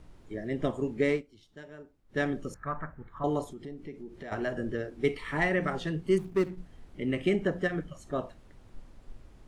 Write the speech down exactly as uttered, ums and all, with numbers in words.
يعني انت المفروض جاي تشتغل تعمل تاسكاتك وتخلص وتنتج وبتاع، لا ده انت بتحارب عشان تثبت انك انت بتعمل تاسكاتك.